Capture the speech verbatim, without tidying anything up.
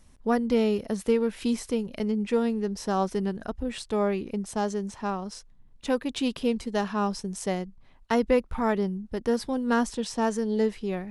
One day, as they were feasting and enjoying themselves in an upper story in Sazen's house, Chokichi came to the house and said, "I beg pardon, but does one Master Sazen live here?"